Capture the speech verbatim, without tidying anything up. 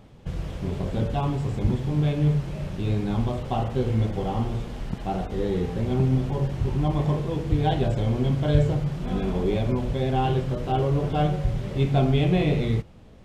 Nos acercamos, hacemos convenio y en ambas partes mejoramos para que tengan un mejor, una mejor productividad, ya sea en una empresa, en el gobierno federal, estatal o local, y también eh,